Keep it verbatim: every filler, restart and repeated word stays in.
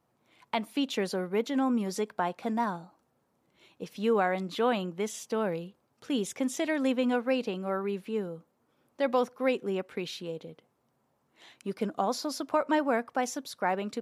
and features original music by Canal. If you are enjoying this story, please consider leaving a rating or review. They're both greatly appreciated. You can also support my work by subscribing to